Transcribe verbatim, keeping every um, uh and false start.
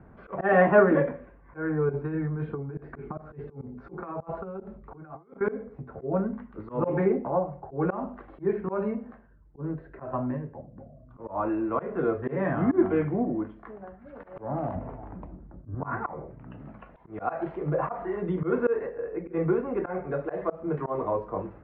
Äh, Harry. Harry und Serie Mischung mit Geschmacksrichtung Zuckerwatte, grüner Apfel, Zitronen, Sorbet, oh, Cola, Kirschlolli und Karamellbonbon. Oh Leute, das ist yeah. übel gut. Wow. Wow. Ja, ich hab die böse, den bösen Gedanken, dass gleich was mit Ron rauskommt.